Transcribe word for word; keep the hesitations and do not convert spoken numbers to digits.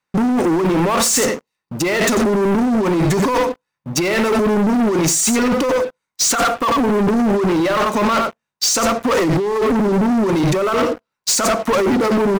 ndu woni morse jeetaɓuru ndu woni juko jeenaɓuru ndu woni silto sappaɓuru ndu woni yarkoma sappo e go'oɓuru ndu woni jolal sappo e ɗiɗaɓuru